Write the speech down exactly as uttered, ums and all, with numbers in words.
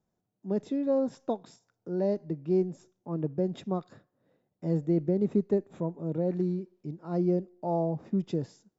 materials stocks led the gains on the benchmark as they benefited from a rally in iron ore futures